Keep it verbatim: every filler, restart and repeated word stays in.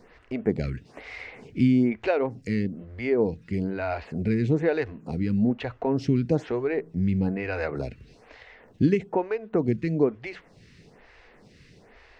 impecable. Y claro, eh, veo que en las redes sociales había muchas consultas sobre mi manera de hablar. Les comento que tengo dis...